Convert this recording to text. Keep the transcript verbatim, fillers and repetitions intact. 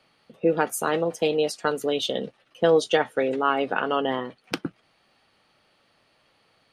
who had simultaneous translation, kills Jeffrey live and on air.